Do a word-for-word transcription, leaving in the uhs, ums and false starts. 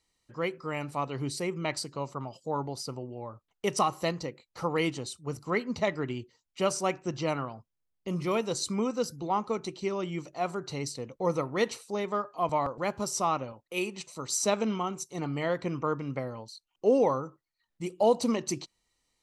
great-grandfather who saved Mexico from a horrible civil war. It's authentic, courageous, with great integrity, just like the General. Enjoy the smoothest Blanco tequila you've ever tasted, or the rich flavor of our Reposado, aged for seven months in American bourbon barrels, or the ultimate tequila